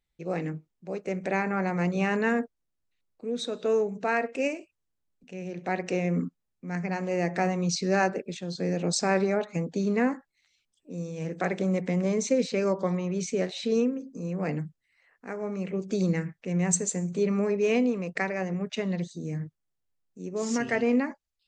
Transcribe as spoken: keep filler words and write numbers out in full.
Y bueno, voy temprano a la mañana, cruzo todo un parque, que es el parque más grande de acá de mi ciudad, que yo soy de Rosario, Argentina, y el Parque Independencia, y llego con mi bici al gym y bueno, hago mi rutina, que me hace sentir muy bien y me carga de mucha energía. ¿Y vos, Sí. Macarena?